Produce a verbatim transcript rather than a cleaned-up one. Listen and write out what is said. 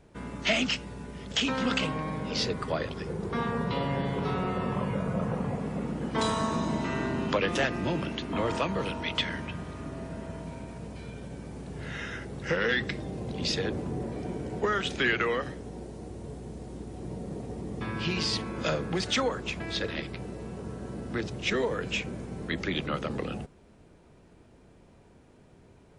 Hank, keep looking, he said quietly. But at that moment, Northumberland returned. Hank, he said, where's Theodore? He's uh, with George, said Hank. With George, repeated Northumberland.